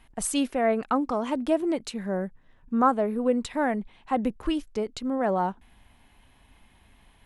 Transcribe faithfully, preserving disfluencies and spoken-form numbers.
A seafaring uncle had given it to her mother, who in turn had bequeathed it to Marilla.